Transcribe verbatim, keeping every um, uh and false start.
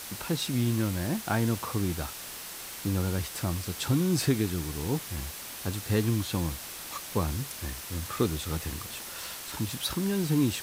팔십이 년에 I Know Korea 이 노래가 히트하면서 전 세계적으로 아주 대중성을 확보한 그런 프로듀서가 된 거죠. 삼십삼 년생이시고